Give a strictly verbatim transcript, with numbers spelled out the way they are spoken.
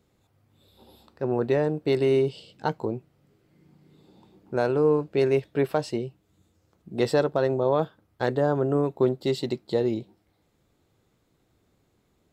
Kemudian pilih akun, lalu pilih privasi, geser paling bawah ada menu kunci sidik jari.